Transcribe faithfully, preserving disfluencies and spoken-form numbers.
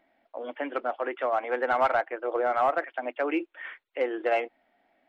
un centro, mejor dicho, a nivel de Navarra, que es del Gobierno de Navarra, que está en Echauri, el de la